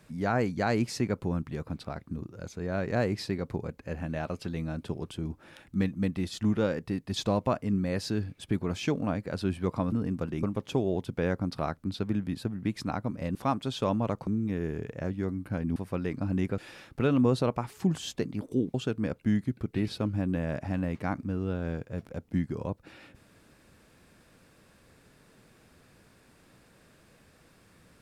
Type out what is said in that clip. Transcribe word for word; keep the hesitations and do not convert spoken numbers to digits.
Jeg, jeg er ikke sikker på, at han bliver kontrakten ud. Altså, jeg, jeg er ikke sikker på, at, at han er der til længere end toogtyve. Men, men det slutter, det, det stopper en masse spekulationer, ikke? Altså, hvis vi var kommet ned ind, hvor længe, var to år tilbage af kontrakten, så ville vi, så ville vi ikke snakke om andet. Frem til sommer, der kun øh, er Jürgen Kjær nu for forlænger han ikke. På den måde, så er der bare fuldstændig rosat med at bygge på det, som han er, han er i gang med at, at, at bygge op.